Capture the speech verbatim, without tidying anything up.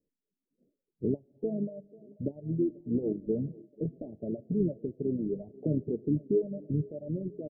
La schema W Load è stata la prima petroliera con propulsione interamente